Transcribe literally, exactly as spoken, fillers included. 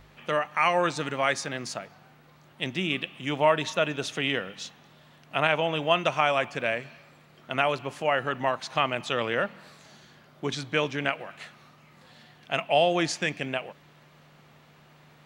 There are hours of advice and insight. Indeed, you've already studied this for years. And I have only one to highlight today, and that was before I heard Mark's comments earlier, which is build your network. And always think in network.